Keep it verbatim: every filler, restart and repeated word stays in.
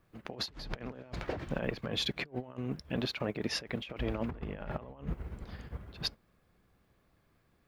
four six have been lit up. Uh, he's managed to kill one and just trying to get his second shot in on the uh, other one. Just